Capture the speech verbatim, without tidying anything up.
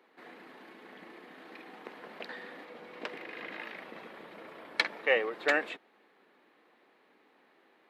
Okay, we're turning.